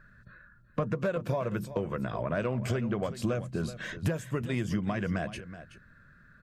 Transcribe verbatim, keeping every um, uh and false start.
But the better part of it's over now, and I don't cling to what's left as desperately as you might imagine.